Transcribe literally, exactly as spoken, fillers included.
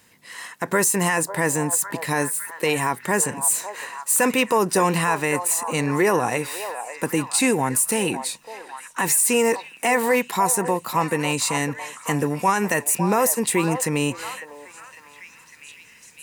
A person has presence because they have presence. Some people don't have it in real life, but they do on stage. I've seen it every possible combination, and the one that's most intriguing to me